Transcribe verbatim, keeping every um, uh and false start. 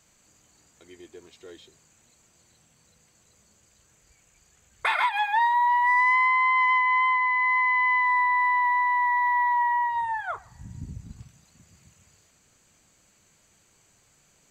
I'll give you a demonstration.